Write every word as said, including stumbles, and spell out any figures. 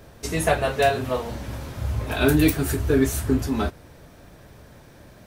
İşte senden değerli alalım. Ya önce kasıkta bir sıkıntım var.